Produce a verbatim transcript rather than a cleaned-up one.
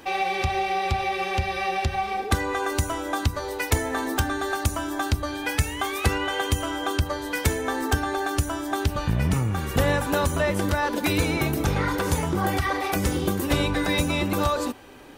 There's no place I'd rather be, lingering in the ocean.